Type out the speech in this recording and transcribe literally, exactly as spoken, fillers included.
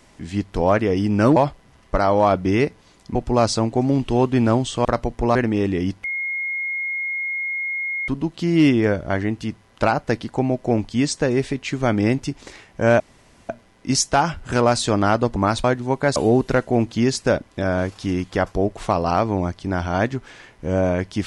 vitória e não só para a O A B, a população como um todo e não só para a população vermelha. E tudo que a gente trata aqui como conquista efetivamente uh, está relacionado ao máximo à advocacia. Outra conquista uh, que, que há pouco falavam aqui na rádio, uh, que